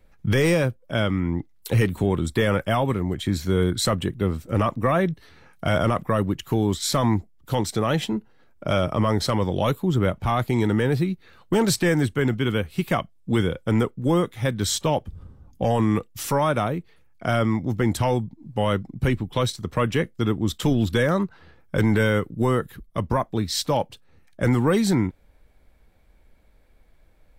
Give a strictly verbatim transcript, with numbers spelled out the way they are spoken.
Their um, headquarters down at Alberton, which is the subject of an upgrade, uh, an upgrade which caused some consternation uh, among some of the locals about parking and amenity. We understand there's been a bit of a hiccup with it and that work had to stop on Friday. Um, we've been told by people close to the project that it was tools down and uh, work abruptly stopped. And the reason